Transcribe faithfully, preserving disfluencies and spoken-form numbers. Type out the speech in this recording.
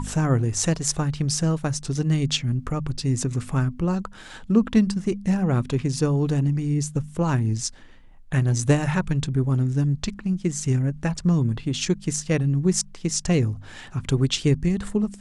thoroughly satisfied himself as to the nature and properties of the fire-plug, looked into the air after his old enemies, the flies, and as there happened to be one of them tickling his ear at that moment, he shook his head and whisked his tail, after which he appeared full of